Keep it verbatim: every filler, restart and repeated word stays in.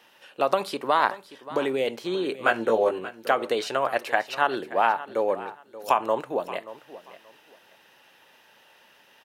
เราต้องคิดว่าบริเวณที่มันโดน gravitational attraction หรือว่าโดนความโน้มถ่วงเนี่ย